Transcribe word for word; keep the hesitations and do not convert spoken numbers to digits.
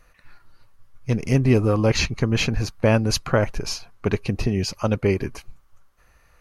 In India the Election Commission has banned this practice, but it continues unabated.